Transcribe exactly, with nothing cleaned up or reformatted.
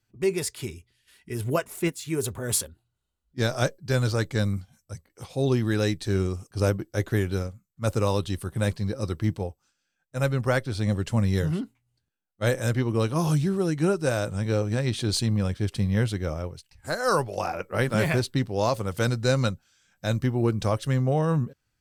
biggest key is what fits you as a person. Yeah, I, Dennis, I can like wholly relate to, because I, I created a methodology for connecting to other people, and I've been practicing it for twenty years. Mm-hmm. Right. And then people go like, oh, you're really good at that. And I go, yeah, you should have seen me like fifteen years ago. I was terrible at it. Right. And yeah. I pissed people off and offended them, and, and people wouldn't talk to me more.